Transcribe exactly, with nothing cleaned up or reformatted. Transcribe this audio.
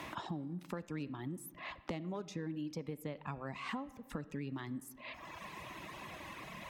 home for three months. Then we'll journey to visit our health for three months.